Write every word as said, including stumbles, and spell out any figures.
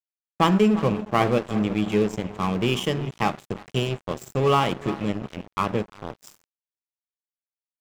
Funding from private individuals and foundations helps to pay for solar equipment and other costs.